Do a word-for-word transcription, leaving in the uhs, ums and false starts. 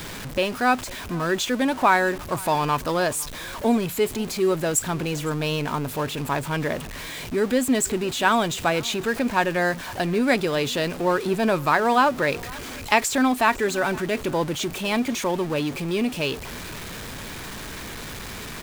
bankrupt, merged or been acquired, or fallen off the list. Only fifty-two of those companies remain on the Fortune five hundred. Your business could be challenged by a cheaper competitor, a new regulation, or even a viral outbreak. External factors are unpredictable, but you can control the way you communicate.